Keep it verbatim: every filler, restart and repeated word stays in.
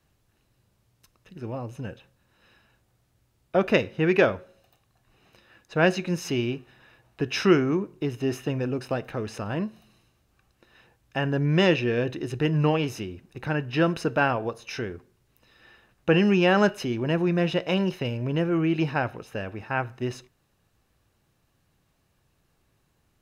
Takes a while, doesn't it? Okay, here we go. So as you can see, the true is this thing that looks like cosine, and the measured is a bit noisy. It kind of jumps about what's true. But in reality, whenever we measure anything, we never really have what's there. We have this